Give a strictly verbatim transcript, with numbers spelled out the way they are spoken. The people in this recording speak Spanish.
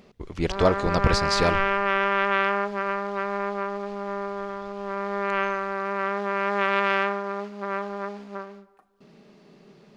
virtual que una presencial.